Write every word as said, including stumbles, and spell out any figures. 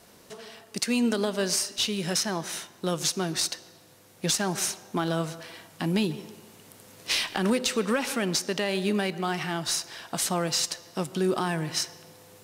Between the lovers she herself loves most, yourself, my love, and me, and which would reference the day you made my house a forest of blue iris.